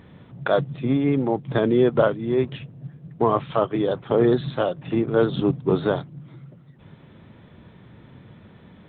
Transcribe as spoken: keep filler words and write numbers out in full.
قطعی مبتنی بر یک موفقیت‌های سطحی و زودگذر.